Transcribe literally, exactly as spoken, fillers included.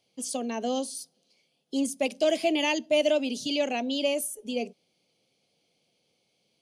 Zona dos, Inspector General Pedro Virgilio Ramírez, director